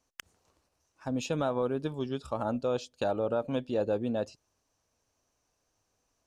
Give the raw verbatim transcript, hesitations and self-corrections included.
همیشه مواردی وجود خواهند داشت که علیرغم بیادبی نتیجه